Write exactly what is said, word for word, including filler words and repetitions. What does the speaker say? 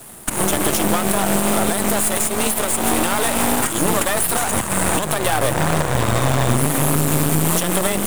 centocinquanta, rallenta, sei sinistra sul finale, in uno destra, non tagliare. centoventi.